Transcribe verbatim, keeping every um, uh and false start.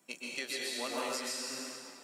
He gives you one license.